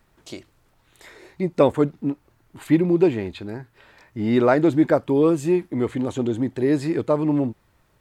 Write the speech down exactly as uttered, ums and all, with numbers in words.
Aqui. Então, foi... o filho muda a gente, né? E lá em dois mil e quatorze, o meu filho nasceu em dois mil e treze, eu estava num